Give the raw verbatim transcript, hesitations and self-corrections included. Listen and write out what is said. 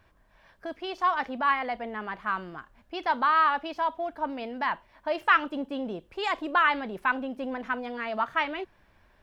คือพี่ชอบอธิบายอะไรเป็นนามธรรมอ่ะพี่จะบ้าพี่ชอบพูดคอมเมนต์แบบเฮ้ยฟังจริงๆดิพี่อธิบายมาดิฟังจริงๆมันทำยังไงวะใครไม่